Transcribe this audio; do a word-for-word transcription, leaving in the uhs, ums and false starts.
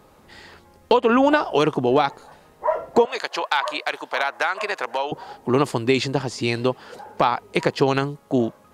Outro Luna, o Recubowak. Con el cachorro aquí a recuperar danke de trabajo que Luna Foundation está haciendo para el cachorro que